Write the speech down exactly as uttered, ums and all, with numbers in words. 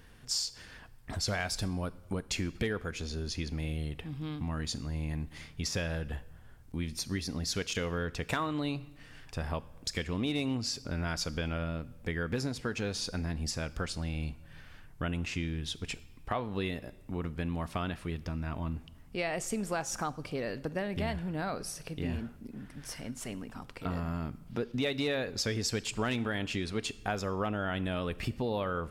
So I asked him what, what two bigger purchases he's made mm-hmm. more recently, and he said, we've recently switched over to Calendly to help schedule meetings, and that's been a bigger business purchase. And then he said, personally, running shoes, which probably would have been more fun if we had done that one. Yeah, it seems less complicated, but then again, yeah. who knows? It could yeah. be insanely complicated. Uh, but the idea, so he switched running brand shoes, which as a runner, I know like people are